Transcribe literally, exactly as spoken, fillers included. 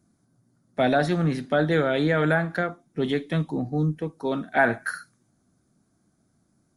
Palacio Municipal de Bahía Blanca, proyecto en conjunto con Arq.